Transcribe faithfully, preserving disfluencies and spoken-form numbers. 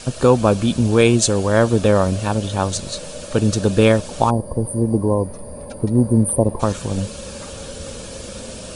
Not go by beaten ways or wherever there are inhabited houses, but into the bare, quiet places of the globe, the regions set apart for them.